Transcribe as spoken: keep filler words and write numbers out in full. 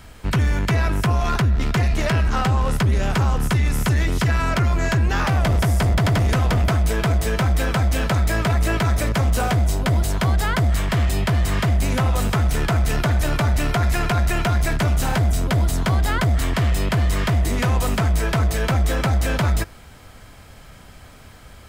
Glüh gern vor, ich geh gern aus, mir haut's die Sicherungen aus. Wir haben Wackel, Wackel, Wackel, Wackel, Wackel, Wackel, Wackel, Kontakt. Gut, oder? Wir haben Wackel, Wackel, Wackel, Wackel, Wackel, Wackel, Wackel, Kontakt. Gut, oder? Wir haben Wackel, Wackel, Wackel, Wackel, Wackel.